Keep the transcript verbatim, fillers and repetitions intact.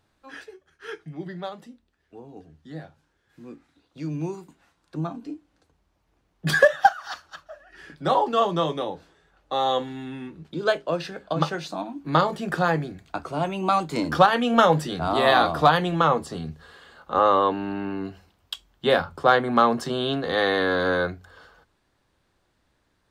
Mountain? Moving mountain? Whoa. Yeah. You move the mountain? No, no, no, no. Um, you like Usher Usher song? Mountain climbing. A climbing mountain. Climbing mountain. Oh. Yeah, climbing mountain. Um, yeah, climbing mountain and